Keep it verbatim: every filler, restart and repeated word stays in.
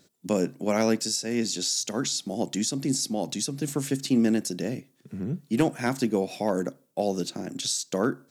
But what I like to say is just start small. Do something small. Do something for fifteen minutes a day. Mm-hmm. You don't have to go hard all the time. Just start